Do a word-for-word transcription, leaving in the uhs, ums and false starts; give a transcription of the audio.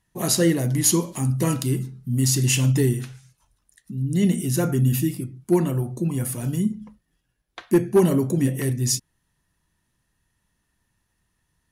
Asaï la biso en tant que monsieur le chanteur. Nini eza bénéfique pour na lokumu ya famille, pe pour na lokumu ya R D C.